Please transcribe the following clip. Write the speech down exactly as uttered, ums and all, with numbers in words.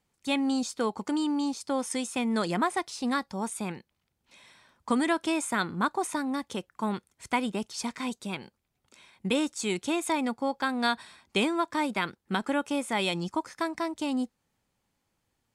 県民主党国民民主党推薦の山崎氏が当選。小室圭さん、眞子さんが結婚、ふたりで記者会見。米中経済の高官が電話会談、マクロ経済や二国間関係に